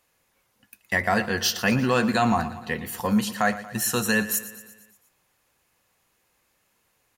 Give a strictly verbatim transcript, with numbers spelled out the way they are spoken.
Er galt als strenggläubiger Mann, der die Frömmigkeit bis zur Selbst